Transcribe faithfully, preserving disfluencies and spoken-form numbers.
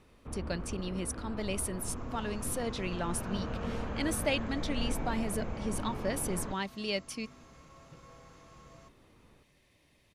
to continue his convalescence following surgery last week. In a statement released by his, his office, his wife Leah Tooth